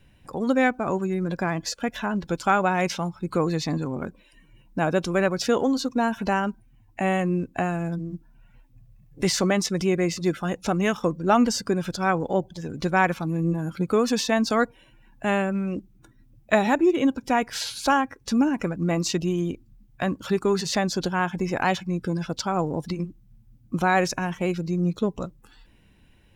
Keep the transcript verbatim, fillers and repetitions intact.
onderwerp waarover jullie met elkaar in gesprek gaan. De betrouwbaarheid van glucosesensoren. Nou, dat, daar wordt veel onderzoek naar gedaan. En um, het is voor mensen met diabetes natuurlijk van, van heel groot belang dat ze kunnen vertrouwen op de, de waarde van hun uh, glucosesensor. Um, uh, hebben jullie in de praktijk vaak te maken met mensen die een glucosesensor dragen die ze eigenlijk niet kunnen vertrouwen of die waardes aangeven die niet kloppen?